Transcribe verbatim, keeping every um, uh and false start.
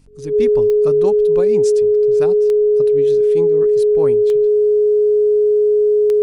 The people adopt by instinct that at which the finger is pointed.